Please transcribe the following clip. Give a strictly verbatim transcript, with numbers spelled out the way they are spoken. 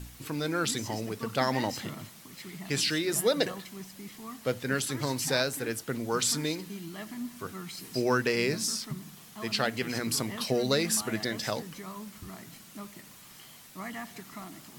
from the nursing home with abdominal pain. History is limited, but the nursing home says that it's been worsening for four days. They tried giving him some Colace, but it didn't help. Right after Chronicles.